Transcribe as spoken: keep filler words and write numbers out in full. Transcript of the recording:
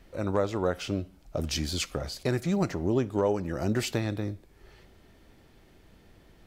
and resurrection of Jesus Christ. And if you want to really grow in your understanding